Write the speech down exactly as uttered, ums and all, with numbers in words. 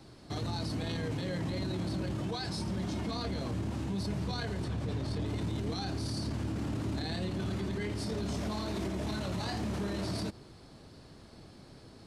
Our last mayor, Mayor Daley, was on a quest to make Chicago the most environmentally city in the U S And if you look at the great city of Chicago, you can find a Latin phrase